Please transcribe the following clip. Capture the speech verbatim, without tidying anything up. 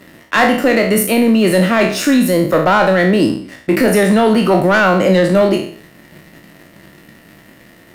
I declare that this enemy is in high treason for bothering me because there's no legal ground and there's no legal...